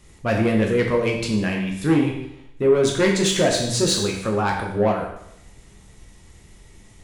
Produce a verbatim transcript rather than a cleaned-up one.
By the end of April eighteen ninety-three, there was great distress in Sicily for lack of water.